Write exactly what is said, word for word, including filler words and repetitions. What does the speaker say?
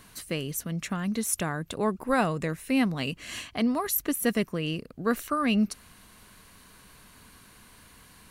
face when trying to start or grow their family, and more specifically, referring to